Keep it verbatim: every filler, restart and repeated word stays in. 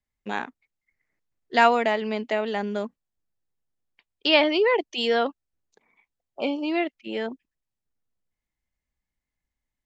ah, laboralmente hablando. Y es divertido, es divertido.